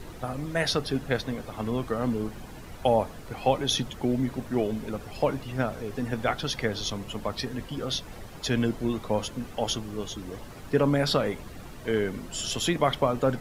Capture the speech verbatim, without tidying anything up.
Der er masser af tilpasninger, der har noget at gøre med at beholde sit gode mikrobiom, eller beholde de her, den her værktøjskasse, som, som bakterierne giver os til at nedbryde kosten, osv. osv. Det er der masser af. Så set i bakspejlet, der er det